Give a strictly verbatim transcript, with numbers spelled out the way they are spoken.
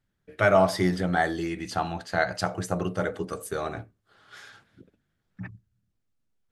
Però sì, il Gemelli, diciamo, c'ha c'ha questa brutta reputazione.